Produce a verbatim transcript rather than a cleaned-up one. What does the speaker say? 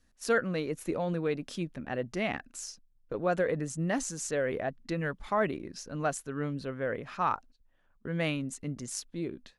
Certainly, it's the only way to keep them at a dance, but whether it is necessary at dinner parties, unless the rooms are very hot, remains in dispute.